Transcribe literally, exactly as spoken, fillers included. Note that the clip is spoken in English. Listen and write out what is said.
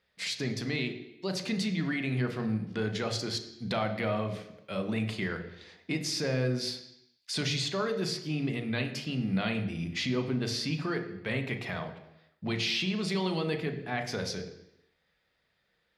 Interesting to me. Let's continue reading here from the justice dot gov uh, link here. It says, so she started this scheme in nineteen ninety. She opened a secret bank account, which she was the only one that could access it.